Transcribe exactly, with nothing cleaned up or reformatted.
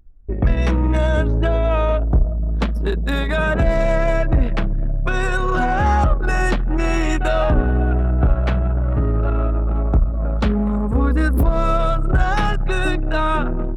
Меня ждет, цветы горели, пылал летний дом. Но будет поздно, когда